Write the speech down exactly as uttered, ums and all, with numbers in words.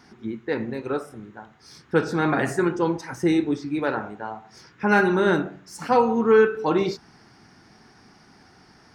이기 때문에 그렇습니다. 그렇지만 말씀을 좀 자세히 보시기 바랍니다. 하나님은 사울을 버리시